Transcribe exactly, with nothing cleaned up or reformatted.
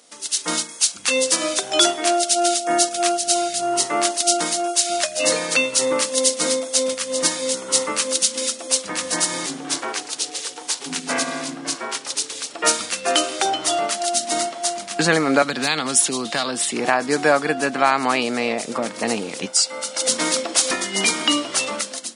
Želim vam dobar dan, ovo su Talasi Radio Beograda dva, moje ime je Gordana Jelić.